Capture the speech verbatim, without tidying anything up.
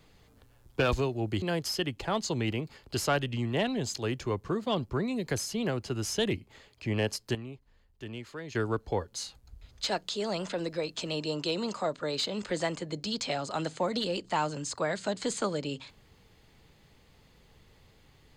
Belleville will be tonight's City Council meeting decided unanimously to approve on bringing a casino to the city. Q Net's Denis, Denis Frazier reports. Chuck Keeling from the Great Canadian Gaming Corporation presented the details on the forty-eight thousand square foot facility